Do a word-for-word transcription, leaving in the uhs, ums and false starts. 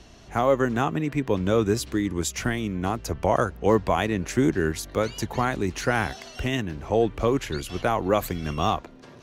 However, not many people know this breed was trained not to bark or bite intruders, but to quietly track, pin, and hold poachers without roughing them up.